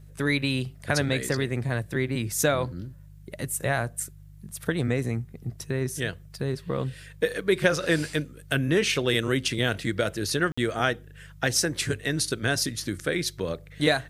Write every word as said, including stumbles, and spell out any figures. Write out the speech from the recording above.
three D, kind of makes everything kind of three D. So mm-hmm. it's yeah, it's it's pretty amazing in today's yeah. today's world. Because in, in initially in reaching out to you about this interview, I I sent you an instant message through Facebook. Yeah.